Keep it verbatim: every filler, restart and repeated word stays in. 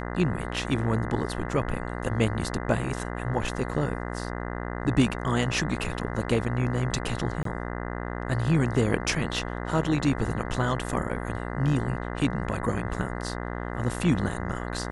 in which, even when the bullets were dropping, the men used to bathe and wash their clothes. The big iron sugar kettle that gave a new name to Kettle Hill. And here and there a trench, hardly deeper than a ploughed furrow and nearly hidden by growing plants, are the few landmarks